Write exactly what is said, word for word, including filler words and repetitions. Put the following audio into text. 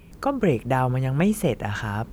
ก็เบรกดาวน์มันยังไม่เสร็จอะครับ